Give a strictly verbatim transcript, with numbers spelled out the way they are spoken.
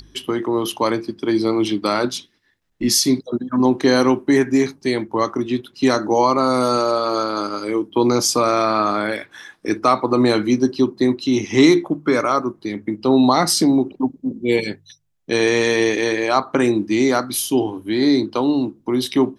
estou aí com meus quarenta e três anos de idade, e sim, também eu não quero perder tempo. Eu acredito que agora eu estou nessa etapa da minha vida que eu tenho que recuperar o tempo. Então, o máximo que eu puder é, é aprender, absorver. Então, por isso que eu